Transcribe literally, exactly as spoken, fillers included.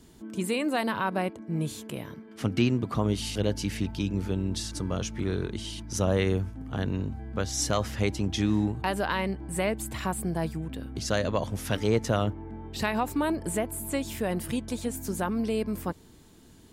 Die sehen seine Arbeit nicht gern. Von denen bekomme ich relativ viel Gegenwind. Zum Beispiel, ich sei ein self-hating Jew. Also ein selbsthassender Jude. Ich sei aber auch ein Verräter. Shai Hoffmann setzt sich für ein friedliches Zusammenleben von